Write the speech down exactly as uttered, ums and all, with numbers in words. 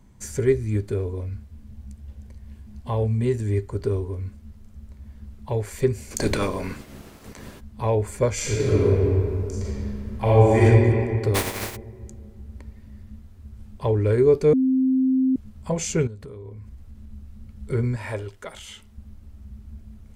þriðjudögum, á miðvikudögum, á fimmtudögum, á föstudögum, á vikudögum, á laugardögum, á sunnudögum, um helgar.